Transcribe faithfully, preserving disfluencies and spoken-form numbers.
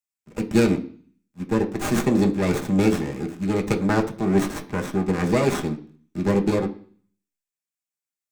again, you've got to put systems in place to measure. If you're going to take multiple risks across the organisation, you've got to be able